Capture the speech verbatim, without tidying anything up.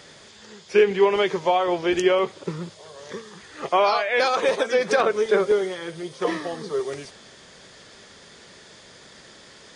Tim, do you want to make a viral video? Alright, oh, no, no, don't. He's doing it as me jump onto it when he's...